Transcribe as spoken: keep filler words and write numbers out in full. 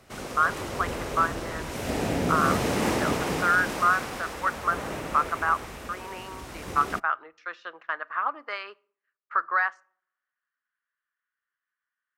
month, like if I'm in, um, you know, the third month or fourth month, do you talk about screening? Do you talk about nutrition? Kind of how do they progress